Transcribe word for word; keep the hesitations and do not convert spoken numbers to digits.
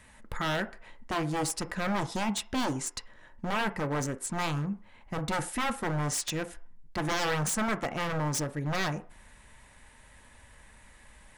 Park, there used to come a huge beast, Norka was its name, and do fearful mischief, devouring some of the animals every night.